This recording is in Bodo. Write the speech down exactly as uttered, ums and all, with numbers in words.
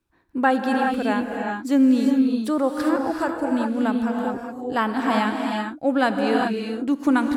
बायगिरिफोरा जोंनि जर'खा अफारफोरनि मुलाम्फाखौ लानो हाया, अब्ला बेयो दुखुनांथाव।